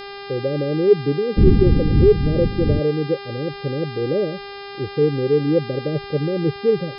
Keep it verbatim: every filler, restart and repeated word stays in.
Obama ने विदेश नीति समेत भारत के बारे में जो अनाप शनाप बोला, उसे मेरे लिए बर्दाश्त करना मुश्किल था।